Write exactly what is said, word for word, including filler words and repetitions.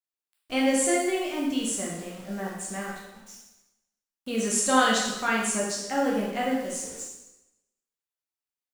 and ascending and descending immense mountains. He is astonished to find such elegant edifices.